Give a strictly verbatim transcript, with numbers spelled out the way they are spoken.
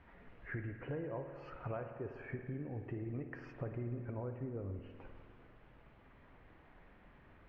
Für die Play-offs reichte es für ihn und die Knicks dagegen erneut wieder nicht.